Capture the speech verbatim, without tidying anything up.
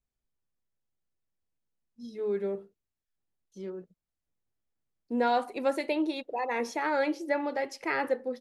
Juro, juro. Nossa, e você tem que ir para Araxá antes de eu mudar de casa,